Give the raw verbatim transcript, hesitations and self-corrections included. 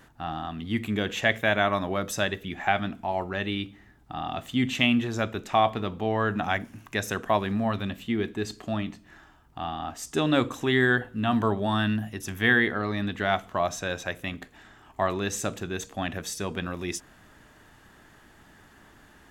Um, you can go check that out on the website if you haven't already. Uh, a few changes at the top of the board. I guess there are probably more than a few at this point. Uh, still no clear number one. It's very early in the draft process. I think our lists up to this point have still been released.